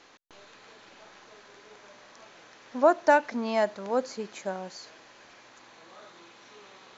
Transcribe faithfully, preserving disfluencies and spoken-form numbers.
вот так нет вот сейчас